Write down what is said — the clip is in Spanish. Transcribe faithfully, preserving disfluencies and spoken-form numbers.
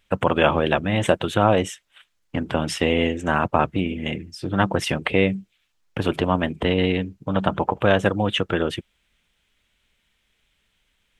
por debajo de la mesa, tú sabes. Entonces, nada, papi, eh, eso es una cuestión que, pues últimamente uno tampoco puede hacer mucho, pero sí